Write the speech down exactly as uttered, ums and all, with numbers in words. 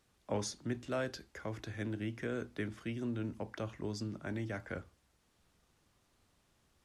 Aus Mitleid kaufte Henrike dem frierenden Obdachlosen eine Jacke.